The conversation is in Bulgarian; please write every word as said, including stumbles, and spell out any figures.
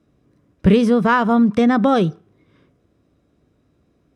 Призовавам те на бой!